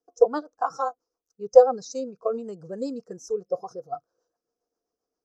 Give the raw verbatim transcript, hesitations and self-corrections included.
שאומרת ככה יותר אנשים מכל מיני גוונים ייכנסו לתוך החברה.